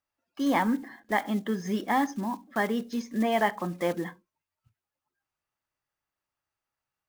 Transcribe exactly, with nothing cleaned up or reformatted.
Tiam la entuziasmo fariĝis nerakontebla.